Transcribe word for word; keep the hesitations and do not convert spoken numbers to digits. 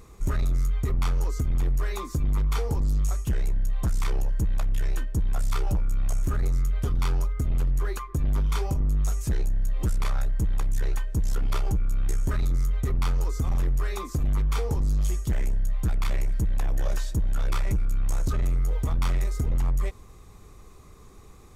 Rains, it pours, it rains, it pours. I came, I saw, I came, I saw. I praise the Lord, to break the law. I take what's mine, I take some more. It rains, it pours, it rains, it pours. She came, I came, now what's her name? My chain, my pants, my pants.